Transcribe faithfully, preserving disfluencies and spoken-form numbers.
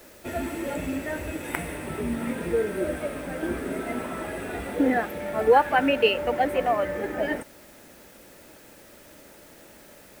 Magwapa mi di, tugan sinood.